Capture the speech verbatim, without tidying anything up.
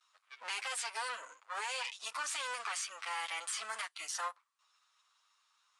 내가 지금 왜 이곳에 있는 것인가 란 질문 앞에서